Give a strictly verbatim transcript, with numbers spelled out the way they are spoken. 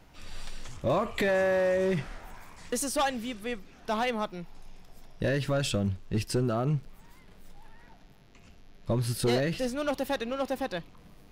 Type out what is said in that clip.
Okay. Ist es so ein, wie wir daheim hatten? Ja, ich weiß schon. Ich zünde an. Kommst du zurecht? Ja, das ist nur noch der Fette, nur noch der Fette.